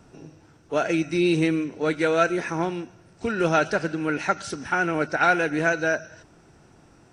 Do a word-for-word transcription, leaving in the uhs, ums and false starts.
وأيديهم وجوارحهم كلها تخدم الحق سبحانه وتعالى بهذا